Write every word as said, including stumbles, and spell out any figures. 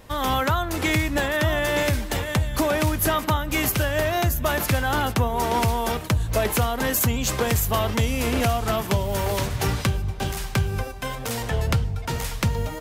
Արանգիներն քոյության փանգիստես, բայց կնակոտ, բայց արնես ինչպես վարմի առավոտ։